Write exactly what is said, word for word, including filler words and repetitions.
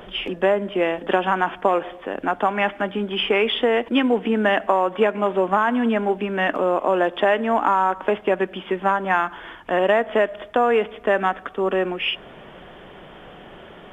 i będzie wdrażana w Polsce. Natomiast na dzień dzisiejszy nie mówimy o diagnozowaniu, nie mówimy o, o leczeniu, a kwestia wypisywania recept to jest temat, który musi